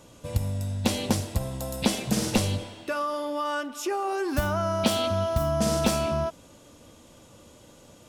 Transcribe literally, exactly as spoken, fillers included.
Don't want your love.